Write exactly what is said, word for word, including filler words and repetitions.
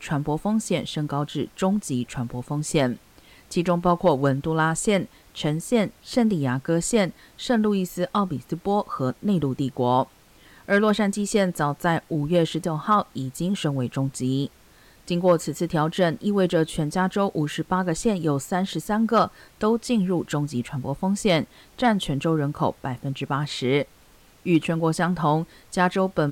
传播风险升高至中级传播风险，其中包括文都拉县、陈县、圣地亚哥县、圣路易斯奥比斯波和内陆帝国。而洛杉矶县早在五月十九号已经升为中级。经过此次调整，意味着全加州五十八个县有三十三个都进入中级传播风险，占全州人口 百分之八十。与全国相同，加州本